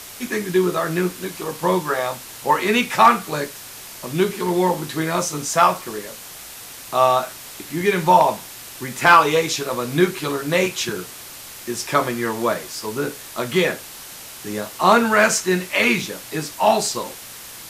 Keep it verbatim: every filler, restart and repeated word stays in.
anything to do with our new nuclear program or any conflict of nuclear war between us and South Korea, uh, if you get involved, retaliation of a nuclear nature is coming your way. So the, again, the unrest in Asia is also